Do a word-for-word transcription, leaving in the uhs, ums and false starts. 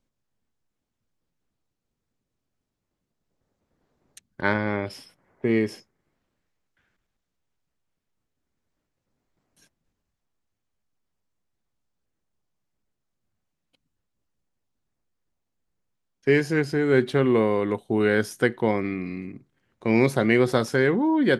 Ah, sí, s- sí, sí, sí, de hecho lo, lo jugué este con, con unos amigos hace, uh, ya